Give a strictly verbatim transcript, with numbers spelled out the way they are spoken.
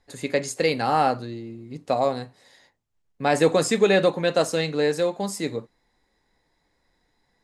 tu fica destreinado e, e tal, né? Mas eu consigo ler documentação em inglês, eu consigo.